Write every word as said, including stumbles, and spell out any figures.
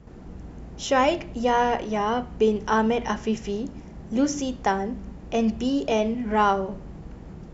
Shaikh Yahya Bin Ahmed Afifi Lucy Tan and B N Rao